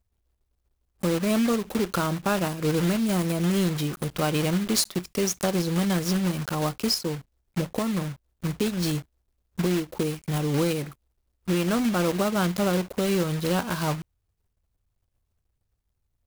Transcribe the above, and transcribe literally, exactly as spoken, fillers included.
Orurembo rukuru Kampala rurimu emyanya mingi otwariremu disitulikiti ezitari zimwe na zimwe nka Wakiso, Mukono, Mpigi, Bwikwe na Luweero. Rwine omubaro gw'abantu abarikweyongyera aha